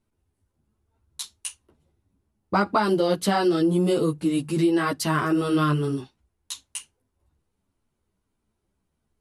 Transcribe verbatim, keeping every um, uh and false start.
Kpakpando ọcha nọ n'ime okirikiri na-acha anụnụ anụnụ.